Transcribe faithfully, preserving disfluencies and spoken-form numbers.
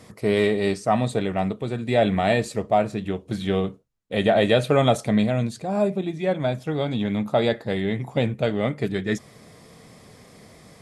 que estábamos celebrando pues el Día del Maestro, parce, yo pues yo, ella, ellas fueron las que me dijeron, es que, ay, feliz Día del Maestro, weón, y yo nunca había caído en cuenta, weón, que yo ya